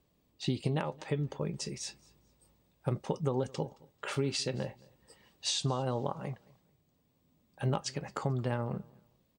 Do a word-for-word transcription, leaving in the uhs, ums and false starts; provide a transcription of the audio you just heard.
So you can now pinpoint it and put the little crease in a smile line, and that's going to come down